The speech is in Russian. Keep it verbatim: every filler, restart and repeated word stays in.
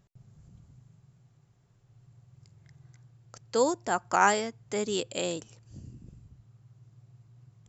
кто такая ториэль